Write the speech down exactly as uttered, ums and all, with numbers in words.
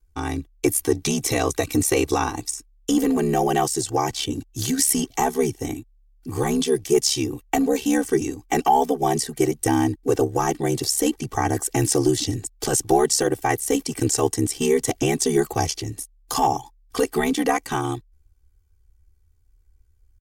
It's the details that can save lives. Even when no one else is watching, you see everything. Grainger gets you, and we're here for you and all the ones who get it done with a wide range of safety products and solutions, plus board-certified safety consultants here to answer your questions. Call, click Grainger dot com.